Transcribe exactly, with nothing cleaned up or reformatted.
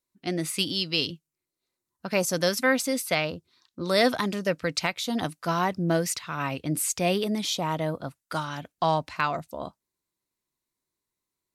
in the C E V. Okay, so those verses say, live under the protection of God Most High and stay in the shadow of God All-Powerful.